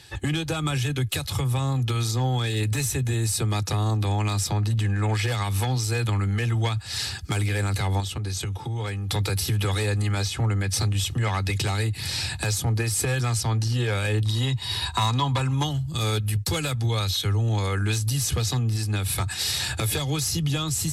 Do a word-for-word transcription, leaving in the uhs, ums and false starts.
Une dame âgée de quatre-vingt-deux ans est décédée ce matin dans l'incendie d'une longère à Vanzay dans le Mélois. Malgré l'intervention des secours et une tentative de réanimation, le médecin du S M U R a déclaré son décès. L'incendie est lié à un emballement du poêle à bois selon le S D I S soixante-dix-neuf. Faire aussi bien